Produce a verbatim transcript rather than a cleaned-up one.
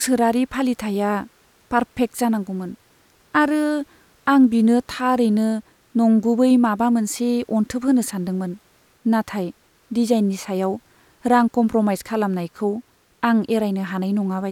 बोसोरारि फालिथाइया पार्फेक्ट जानांगौमोन, आरो आं बिनो थारैनो नंगुबै माबा मोनसे अनथोब होनो सानदोंमोन। नाथाय डिजाइननि सायाव रां कमप्रमाइस खालामनायखौ आं एरायनो हानाय नङा बायदि।